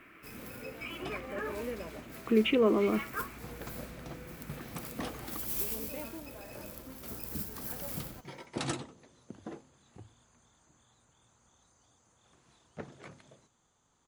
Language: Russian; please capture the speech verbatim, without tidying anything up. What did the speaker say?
Включи ла-ла-ла.